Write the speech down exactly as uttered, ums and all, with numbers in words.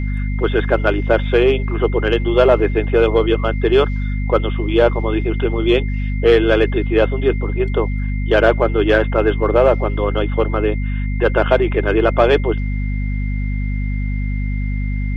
pues escandalizarse e incluso poner en duda la decencia del gobierno anterior, cuando subía, como dice usted muy bien, eh, la electricidad un diez por ciento, y ahora cuando ya está desbordada, cuando no hay forma de, de atajar y que nadie la pague, pues